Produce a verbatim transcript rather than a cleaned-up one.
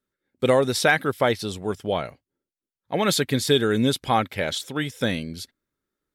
But are the sacrifices worthwhile? I want us to consider in this podcast three things